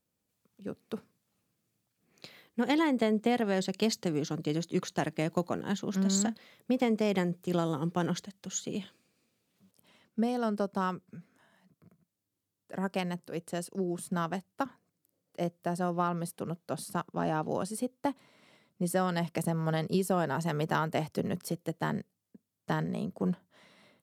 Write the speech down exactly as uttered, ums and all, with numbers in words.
juttu. No eläinten terveys ja kestävyys on tietysti yksi tärkeä kokonaisuus mm-hmm. tässä. Miten teidän tilalla on panostettu siihen? Meillä on tota, rakennettu itse asiassa uusi navetta, että se on valmistunut tuossa vajaa vuosi sitten. Niin se on ehkä semmoinen isoin asia, mitä on tehty nyt sitten tämän, tämän niin kuin